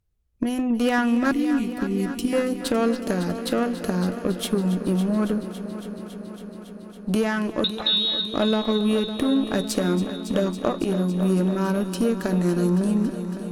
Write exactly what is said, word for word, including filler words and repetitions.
Min dyang ma wi tye col tar col tar ocung i mwodo dyang oloko wiye tung acam dok oilo wiye malo tye ka neno anyim.